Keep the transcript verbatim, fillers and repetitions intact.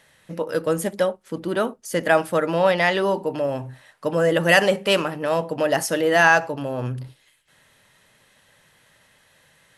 po- el concepto futuro se transformó en algo como, como de los grandes temas, ¿no? Como la soledad, como